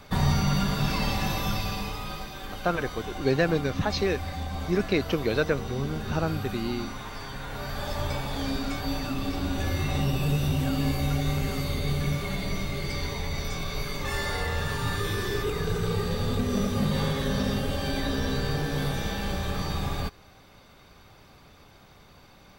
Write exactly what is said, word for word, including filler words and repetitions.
맞다 그랬거든. 왜냐면은 사실 이렇게 좀 여자들이랑 노는 사람들이